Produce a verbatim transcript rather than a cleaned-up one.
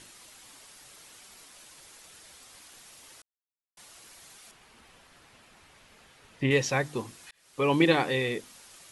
Sí, exacto. Pero mira, eh